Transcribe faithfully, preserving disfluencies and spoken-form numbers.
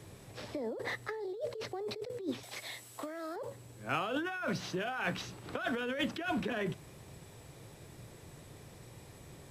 So, I'll leave this one to the beasts. Grub? Oh, love sucks. I'd rather eat cupcake.